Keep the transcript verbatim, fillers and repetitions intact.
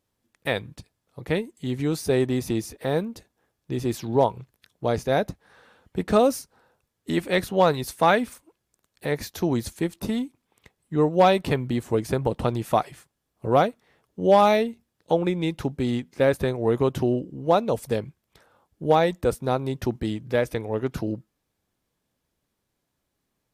and. Okay, if you say this is and, this is wrong. Why is that? Because if x one is five, x two is fifty, your y can be, for example, twenty-five. All right, y only need to be less than or equal to one of them. Y does not need to be less than or equal to